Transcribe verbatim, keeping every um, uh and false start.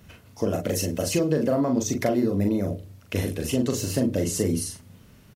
con la presentación del drama musical idomeneo, que es el trescientos sesenta y seis,